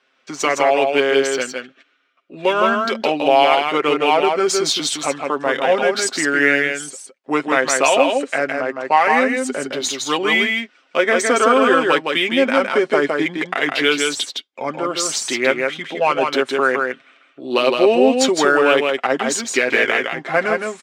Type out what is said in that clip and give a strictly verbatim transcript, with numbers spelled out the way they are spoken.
design all of this and learned a lot, but a lot of this has just come from my own experience with myself and my clients, and just really, like I said earlier, like being an empath, I think I just understand people on a different level to where, like, I just get it. I can kind of